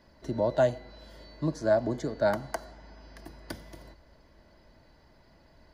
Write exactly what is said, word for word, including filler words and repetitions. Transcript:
thì bó tay, mức giá bốn triệu tám.